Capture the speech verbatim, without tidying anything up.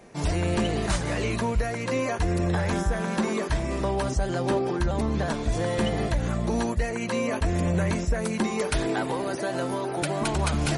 Yeah, good idea, nice idea. But once I love walk along that way. Good idea, nice idea. I once I love walk along.